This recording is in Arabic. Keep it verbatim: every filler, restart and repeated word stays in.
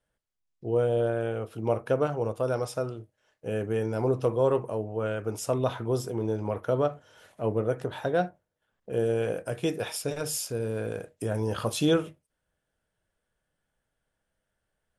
وفي المركبة وأنا طالع مثلا آه، بنعمله تجارب أو آه، بنصلح جزء من المركبة أو بنركب حاجة. آه، أكيد إحساس آه، يعني خطير.